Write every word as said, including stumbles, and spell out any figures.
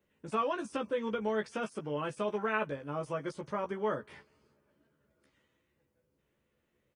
And so I wanted something a little bit more accessible, and I saw the rabbit, and I was like, this will probably work.